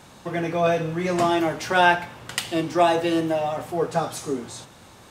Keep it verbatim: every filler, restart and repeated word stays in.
We're going to go ahead and realign our track and drive in uh, our four top screws.